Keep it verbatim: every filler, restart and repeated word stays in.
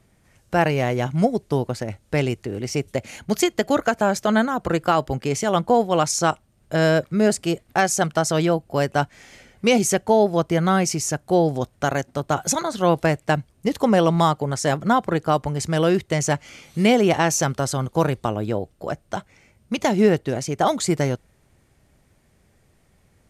pärjää ja muuttuuko se pelityyli sitten. Mutta sitten kurkataan tuonne naapurikaupunkiin. Siellä on Kouvolassa ö, myöskin S M-tason joukkueita. Miehissä Kouvot ja naisissa Kouvottaret. Tota, sanois Roope, että nyt kun meillä on maakunnassa ja naapurikaupungissa meillä on yhteensä neljä S M-tason koripallojoukkuetta. Mitä hyötyä siitä? Onko siitä jo?